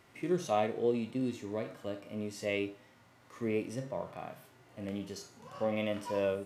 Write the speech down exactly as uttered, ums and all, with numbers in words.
computer side, all you do is you right click and you say create zip archive, and then you just bring it into